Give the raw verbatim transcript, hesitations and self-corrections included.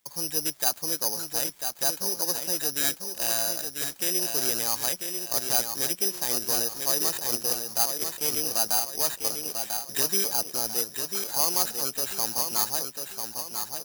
তখন যদি প্রাথমিক অবস্থায় প্রাথমিক অবস্থায় যদি স্কেলিং করিয়ে নেওয়া হয়, অর্থাৎ মেডিকেল সায়েন্স বলে ছয় মাস অন্তর দাঁত স্কেলিং বা দাঁত ওয়াশ করা। যদি আপনাদের যদি ছয় মাস অন্তর সম্ভব না হয় সম্ভব না হয়